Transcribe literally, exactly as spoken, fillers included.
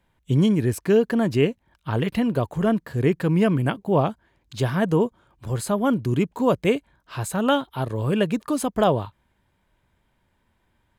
ᱤᱧᱤᱧ ᱨᱟᱹᱥᱠᱟᱹ ᱟᱠᱟᱱᱟ ᱡᱮ ᱟᱞᱮᱴᱷᱮᱱ ᱜᱟᱹᱠᱷᱩᱲᱟᱱ ᱠᱷᱟᱹᱨᱟᱹᱭ ᱠᱟᱹᱢᱤᱭᱟᱹ ᱢᱮᱱᱟᱜ ᱠᱚᱣᱟ ᱡᱟᱦᱟᱸᱭ ᱫᱚ ᱵᱷᱚᱨᱥᱟᱣᱟᱱ ᱫᱩᱨᱤᱵ ᱠᱚ ᱟᱛᱮ ᱦᱟᱥᱟ ᱞᱟ ᱟᱨ ᱨᱚᱦᱚᱭ ᱞᱟᱹᱜᱤᱫ ᱠᱚ ᱥᱟᱯᱲᱟᱣᱟ ᱾